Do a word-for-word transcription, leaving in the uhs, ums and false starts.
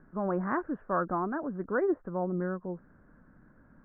was only half as far gone. That was the greatest of all the miracles.